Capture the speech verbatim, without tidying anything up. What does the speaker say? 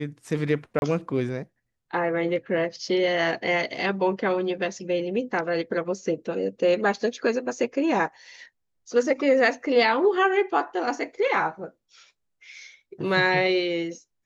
que serviria pra alguma coisa, né? A Minecraft é, é, é bom que é um universo bem limitado ali para você, então ia ter bastante coisa para você criar. Se você quisesse criar um Harry Potter lá, você criava. Mas